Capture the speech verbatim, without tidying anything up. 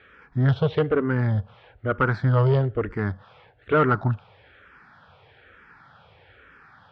Y eso siempre me, me ha parecido bien porque, claro, la cultura